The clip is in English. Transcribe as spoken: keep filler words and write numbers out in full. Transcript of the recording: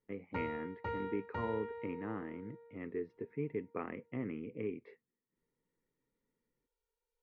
A hand can be called a nine and is defeated by any eight.